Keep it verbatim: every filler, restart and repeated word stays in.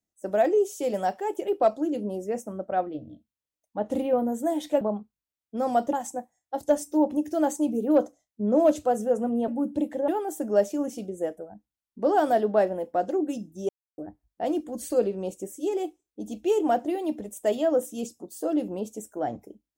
Собрались, сели на катер и поплыли в неизвестном направлении. «Матрена, знаешь, как вам? Но, Матрена, автостоп, никто нас не берет. Ночь под звездным небом будет прекрасна», согласилась и без этого. Была она Любавиной подругой детства. Они пуд соли вместе съели, и теперь Матрёне предстояло съесть пуд соли вместе с Кланькой.